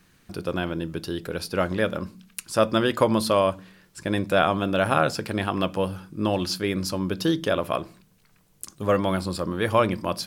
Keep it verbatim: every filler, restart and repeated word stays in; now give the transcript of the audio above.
utan även i butik- och restaurangleden. Så att när vi kom och sa, ska ni inte använda det här så kan ni hamna på nollsvinn som butik i alla fall. Då var det många som sa, men vi har inget matsvinn.